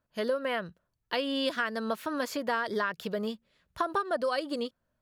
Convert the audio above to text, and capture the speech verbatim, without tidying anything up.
Hello ꯃꯦꯝ, ꯑꯩ ꯍꯥꯟꯅ ꯃꯐꯝ ꯑꯁꯤꯗ ꯂꯥꯛꯈꯤꯕꯅꯤ꯫ ꯐꯝꯐꯝ ꯑꯗꯨ ꯑꯩꯒꯤꯅꯤ꯫